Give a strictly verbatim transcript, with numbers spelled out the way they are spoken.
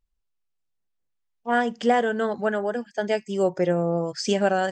Ay, claro, no. Bueno, vos eres bastante activo, pero sí es verdad